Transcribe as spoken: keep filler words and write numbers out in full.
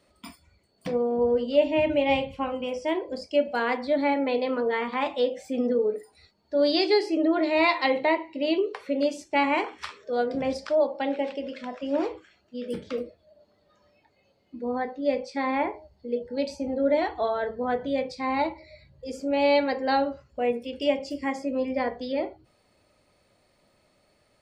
तो ये है मेरा एक फाउंडेशन। उसके बाद जो है मैंने मंगाया है एक सिंदूर। तो ये जो सिंदूर है अल्ट्रा क्रीम फिनिश का है। तो अभी मैं इसको ओपन करके दिखाती हूँ। ये देखिए, बहुत ही अच्छा है, लिक्विड सिंदूर है और बहुत ही अच्छा है। इसमें मतलब क्वांटिटी अच्छी खासी मिल जाती है।